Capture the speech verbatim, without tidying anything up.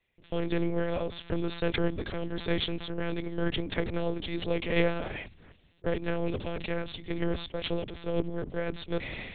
Find anywhere else from the center of the conversation surrounding emerging technologies like A I. Right now in the podcast, you can hear a special episode where Brad Smith